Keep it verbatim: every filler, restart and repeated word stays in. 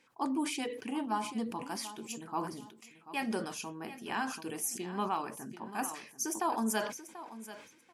odbył się prywatny pokaz sztucznych ogniw. Jak donoszą media, które sfilmowały ten pokaz, został on zatrzymany